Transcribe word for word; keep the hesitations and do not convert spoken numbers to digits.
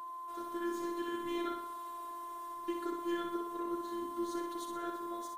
Da Terezinha de Lima, Pica Penda, prova de duzentos metros.